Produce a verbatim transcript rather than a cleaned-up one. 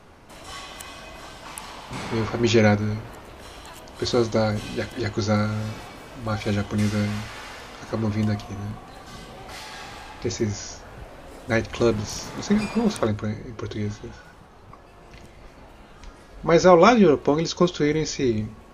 Meu famigerado. Pessoas da Yakuza, máfia japonesa, acabam vindo aqui, né? Desses nightclubs. Não sei como se fala em português. Mas ao lado de Europong eles construíram esse